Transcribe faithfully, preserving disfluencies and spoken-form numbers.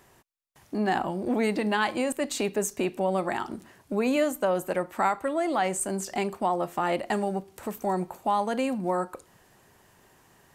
No, we do not use the cheapest people around. We use those that are properly licensed and qualified and will perform quality work.